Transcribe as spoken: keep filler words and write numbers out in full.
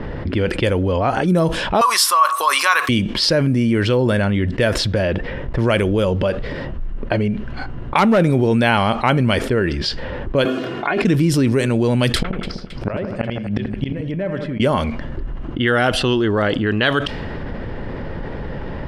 get get a will. I, you know, I always thought, well, you got to be seventy years old and on your death's bed to write a will. But I mean, I'm writing a will now. I'm in my thirties, but I could have easily written a will in my twenties, right? I mean, you're never too young. You're absolutely right. You're never. T-